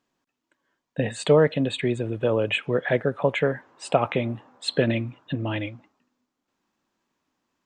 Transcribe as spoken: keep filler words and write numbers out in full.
The historic industries of the village were agriculture, stocking, spinning and mining.